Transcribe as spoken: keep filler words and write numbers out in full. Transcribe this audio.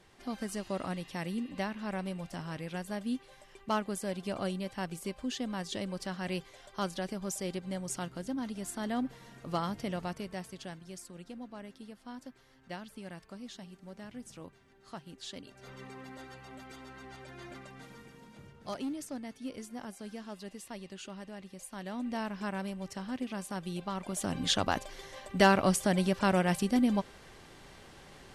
تحفظ قرآن کریم در حرم مطهر رضوی، برگزاری آیین تعویض پوش مضجع مطهر حضرت حسین ابن موسی الکاظم علیه السلام و تلاوت دست جمعی سوره مبارکه فتح در زیارتگاه شهید مدرس رو خواهید شنید. آیین سنتی اذن عزای حضرت سید الشهدا علیه السلام در حرم مطهر رضوی برگزار می شود. در آستانه فرارسیدن